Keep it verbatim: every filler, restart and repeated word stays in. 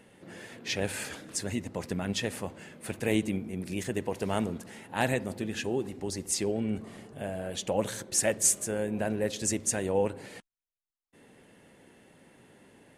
Chef, zwei Departementschefs vertreten im, im gleichen Departement. Und er hat natürlich schon die Position äh, stark besetzt äh, in den letzten siebzehn Jahren.